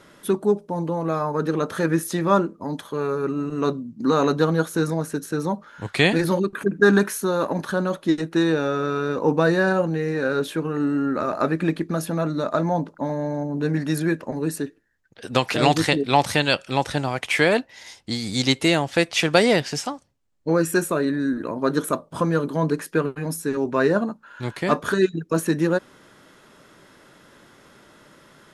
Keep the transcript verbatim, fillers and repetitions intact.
se coupe pendant la, on va dire, la trêve estivale entre euh, la, la- la dernière saison et cette saison. Ok. Mais ils ont recruté l'ex-entraîneur qui était euh, au Bayern et euh, sur l- avec l'équipe nationale allemande en deux mille dix-huit en Russie. Donc C'est un l'entraî- Russe. l'entraîneur, l'entraîneur actuel, il, il était en fait chez le Bayern, c'est ça? Oui, c'est ça. Il, on va dire sa première grande expérience, c'est au Bayern. Ok. Après, il est passé direct